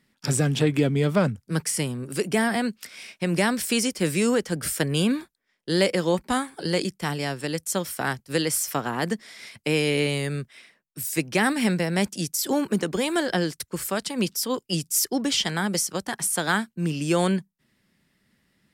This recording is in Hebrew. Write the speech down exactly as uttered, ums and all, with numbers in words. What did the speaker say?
הזן שהגיע מיוון. מקסים. וגם הם, הם גם פיזית הביאו את הגפנים לאירופה, לאיטליה ולצרפת ולספרד, וגם הם באמת ייצאו, מדברים על, על תקופות שהם ייצאו, ייצאו בשנה בסביבות העשרה מיליון